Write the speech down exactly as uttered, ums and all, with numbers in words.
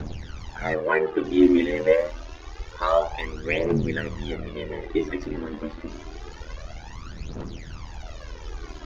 I want to be a millionaire. How and when will I be a millionaire? Is actually one question.